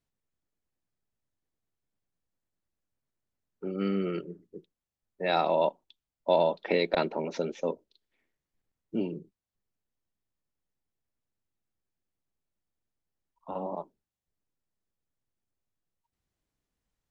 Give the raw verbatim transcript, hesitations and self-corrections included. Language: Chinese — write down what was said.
嗯，对啊，我我可以感同身受。嗯，哦，